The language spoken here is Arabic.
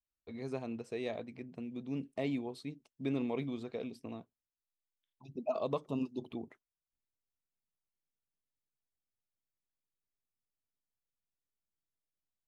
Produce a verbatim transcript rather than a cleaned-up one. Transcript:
أجهزة هندسية عادي جدا بدون أي وسيط بين المريض والذكاء الاصطناعي. هتبقى أدق من الدكتور.